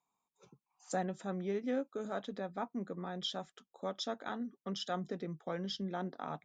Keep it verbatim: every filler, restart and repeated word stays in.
Seine Familie gehörte der Wappengemeinschaft Korczak an und stammte dem polnischen Landadel.